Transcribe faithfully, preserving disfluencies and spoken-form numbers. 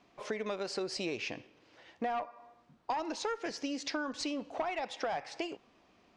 freedom of association. Now, on the surface, these terms seem quite abstract. State